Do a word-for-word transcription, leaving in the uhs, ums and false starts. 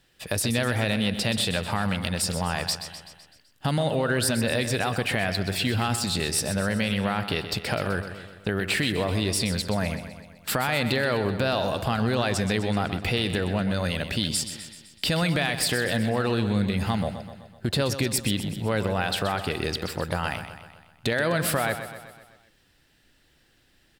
as he never had any intention of harming innocent lives. Hummel orders them to exit Alcatraz with a few hostages and the remaining rocket to cover their retreat while he assumes blame. Fry and Darrow rebel upon realizing they will not be paid their one million dollars apiece, killing Baxter and mortally wounding Hummel, who tells Goodspeed where the last rocket is before dying. Darrow and Fry